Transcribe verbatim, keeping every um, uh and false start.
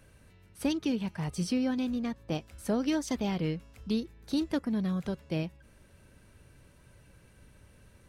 せんきゅうひゃくはちじゅうよねんになって創業者である李金徳の名を取って